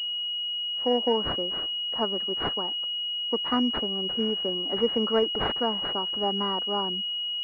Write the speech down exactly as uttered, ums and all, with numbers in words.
Four horses, covered with sweat, were panting and heaving as if in great distress after their mad run.